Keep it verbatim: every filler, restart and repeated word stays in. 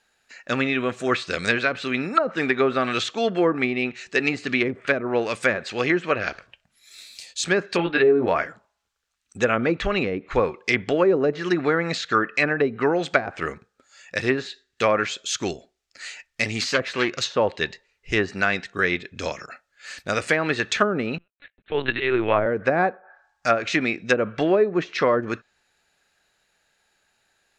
and we need to enforce them. There's absolutely nothing that goes on at a school board meeting that needs to be a federal offense. Well, here's what happened. Smith told the Daily Wire that on May twenty-eighth, quote, a boy allegedly wearing a skirt entered a girl's bathroom at his daughter's school, and he sexually assaulted his ninth grade daughter. Now, the family's attorney told the Daily Wire that, uh, excuse me, that a boy was charged with